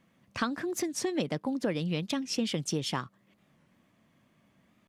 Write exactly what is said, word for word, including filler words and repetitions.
塘坑村村委的工作人员张先生介绍，